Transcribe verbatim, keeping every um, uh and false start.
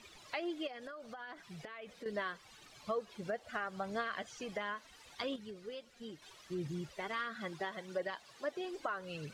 ꯑꯩꯒꯤ ꯑꯅꯧꯕ ꯗꯥꯏꯠꯇꯨꯅ ꯍꯧꯈꯤꯕ ꯊꯥ ꯃꯉꯥ ꯑꯁꯤꯗ ꯑꯩꯒꯤ ꯋꯦꯠꯀꯤ ꯀꯦꯖꯤ ꯇꯔꯥ ꯍꯟꯊꯍꯟꯕꯗ ꯃꯇꯦꯡ ꯄꯥꯡꯉꯤ꯫